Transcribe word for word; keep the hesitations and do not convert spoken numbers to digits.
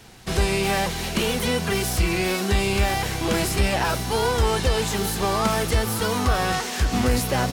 И депрессивные мысли о будущем сводят с ума. Мы с тобой